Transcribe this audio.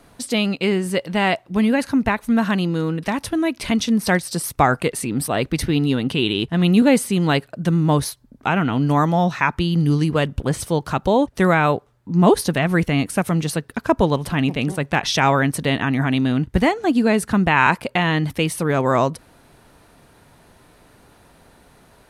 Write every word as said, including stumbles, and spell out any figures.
interesting is that when you guys come back from the honeymoon, that's when like tension starts to spark, it seems like, between you and Katie. I mean, you guys seem like the most, I don't know, normal, happy, newlywed, blissful couple throughout most of everything, except from just like a couple little tiny things like that shower incident on your honeymoon. But then like you guys come back and face the real world.